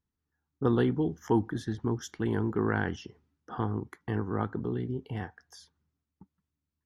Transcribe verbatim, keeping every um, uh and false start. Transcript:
The label focuses mostly on garage, punk and rockabilly acts.